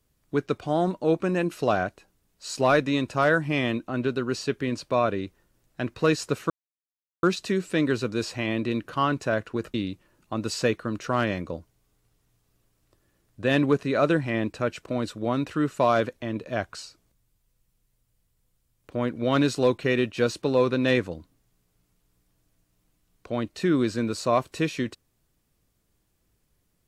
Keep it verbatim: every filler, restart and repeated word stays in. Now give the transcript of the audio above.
With the palm open and flat, slide the entire hand under the recipient's body and place the first two fingers of this hand in contact with E on the sacrum triangle. Then with the other hand touch points one through five and X. Point one is located just below the navel. Point two is in the soft tissue